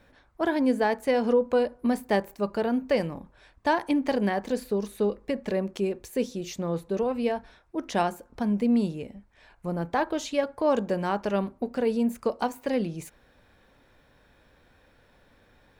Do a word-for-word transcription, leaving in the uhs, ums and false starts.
організація групи «Мистецтво карантину» та інтернет-ресурсу підтримки психічного здоров'я у час пандемії. Вона також є координатором українсько-австралійського